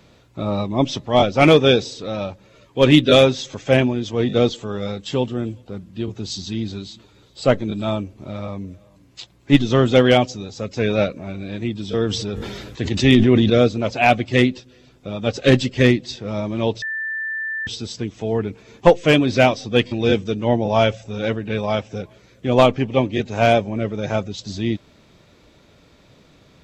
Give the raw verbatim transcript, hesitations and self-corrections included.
Um, I'm surprised. I know this, uh, what he does for families, what he does for uh, children that deal with this disease is second to none. Um, he deserves every ounce of this, I'll tell you that. And, and he deserves to, to continue to do what he does, and that's advocate, uh, that's educate, um, and ultimately push this thing forward and help families out so they can live the normal life, the everyday life that, you know, a lot of people don't get to have whenever they have this disease.